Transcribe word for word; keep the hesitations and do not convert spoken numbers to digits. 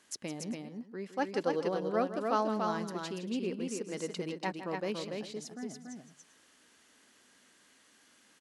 Spin, Spin reflected a little and wrote the following lines, which he immediately submitted to the approbation of his friends.